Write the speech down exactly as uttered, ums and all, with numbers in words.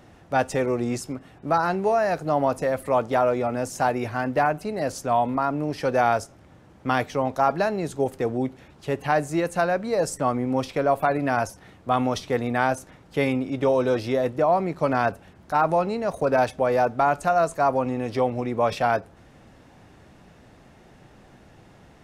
و تروریسم و انواع اقدامات افراطگرایانه صریحاً در دین اسلام ممنوع شده است. مکرون قبلا نیز گفته بود که تجزیه طلبی اسلامی مشکل آفرین است و مشکل این است که این ایدئولوژی ادعا می کند قوانین خودش باید برتر از قوانین جمهوری باشد.